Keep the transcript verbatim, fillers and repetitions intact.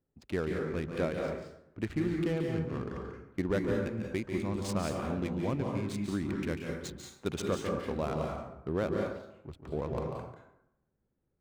Gary had played dice, but if he was a gambling bird, he'd reckoned that fate was on his side in only one of these three objectives, the destruction of the lab. The rest was poor luck.